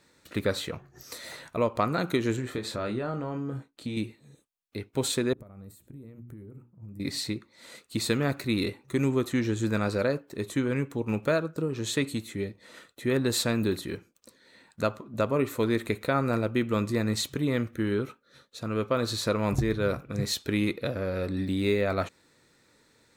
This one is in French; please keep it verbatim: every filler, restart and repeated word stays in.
Explication. Alors, pendant que Jésus fait ça, il y a un homme qui est possédé par un esprit impur, on dit ici, qui se met à crier, « Que nous veux-tu, Jésus de Nazareth? Es-tu venu pour nous perdre? Je sais qui tu es. Tu es le Saint de Dieu. » D'abord, il faut dire que quand dans la Bible on dit un esprit impur, ça ne veut pas nécessairement dire un esprit euh, lié à la